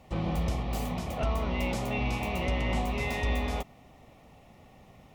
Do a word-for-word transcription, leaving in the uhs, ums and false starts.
Only me and you.